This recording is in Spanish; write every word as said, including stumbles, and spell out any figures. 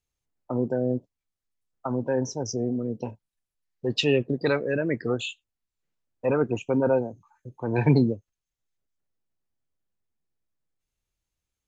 A mí también, a mí también se me hace bien bonita. De hecho, yo creo que era, era mi crush. Era mi crush cuando era, cuando era niño.